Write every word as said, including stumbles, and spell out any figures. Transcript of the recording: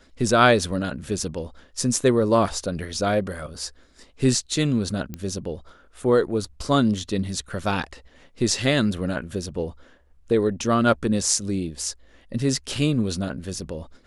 His eyes were not visible, since they were lost under his eyebrows. His chin was not visible, for it was plunged in his cravat. His hands were not visible, they were drawn up in his sleeves. And his cane was not visible,